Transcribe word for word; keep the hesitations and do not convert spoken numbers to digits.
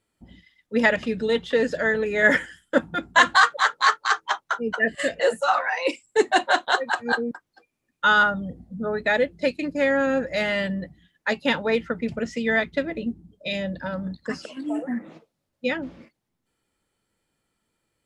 We had a few glitches earlier. It's all right. um, but we got it taken care of, and I can't wait for people to see your activity. And um, this, yeah.